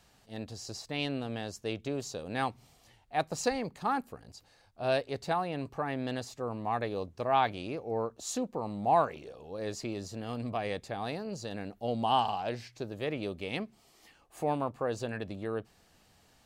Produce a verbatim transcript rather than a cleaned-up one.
and to sustain them as they do so. Now, at the same conference, uh, Italian Prime Minister Mario Draghi, or Super Mario as he is known by Italians in an homage to the video game, former president of the European